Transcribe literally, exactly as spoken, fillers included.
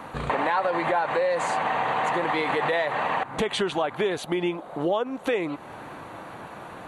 And now that we got this, it's going to be a good day. Pictures like this meaning one thing.